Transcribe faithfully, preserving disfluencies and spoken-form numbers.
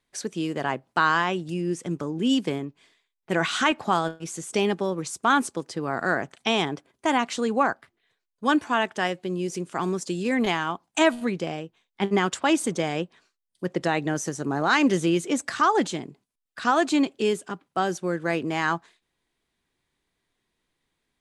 with you that I buy, use, and believe in that are high quality, sustainable, responsible to our earth, and that actually work. One product I've been using for almost a year now, every day, and now twice a day with the diagnosis of my Lyme disease is collagen. Collagen is a buzzword right now.